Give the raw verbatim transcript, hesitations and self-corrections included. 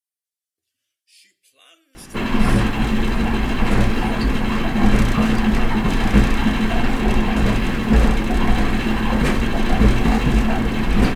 She plunged.